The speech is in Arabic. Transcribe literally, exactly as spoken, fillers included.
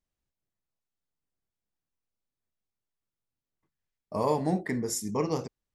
اه ممكن، بس برضه